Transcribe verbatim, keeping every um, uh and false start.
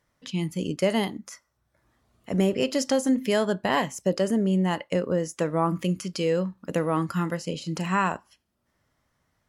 chance that you didn't. And maybe it just doesn't feel the best, but it doesn't mean that it was the wrong thing to do or the wrong conversation to have.